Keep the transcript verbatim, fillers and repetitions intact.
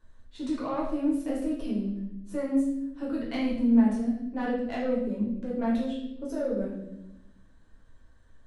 She took all things as they came, since how could anything matter now that everything that mattered was over?